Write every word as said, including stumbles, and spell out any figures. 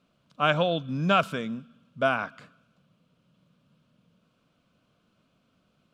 I hold nothing back.